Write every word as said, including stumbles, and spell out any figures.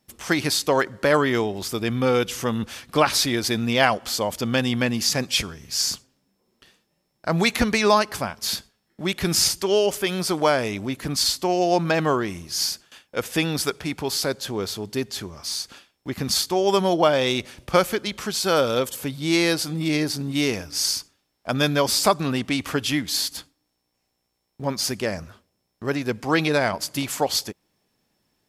prehistoric burials that emerged from glaciers in the Alps after many, many centuries. And we can be like that. We can store things away. We can store memories of things that people said to us or did to us. We can store them away, perfectly preserved for years and years and years. And then they'll suddenly be produced once again, ready to bring it out, defrost it,